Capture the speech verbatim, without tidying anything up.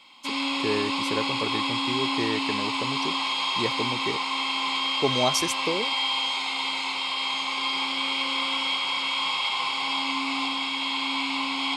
que quisiera compartir contigo que, que me gusta mucho. Y es como que, como haces todo,